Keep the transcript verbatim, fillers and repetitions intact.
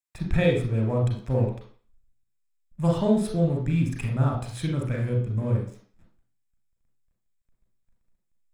to pay for their want of thought. The whole swarm of bees came out as soon as they heard the noise.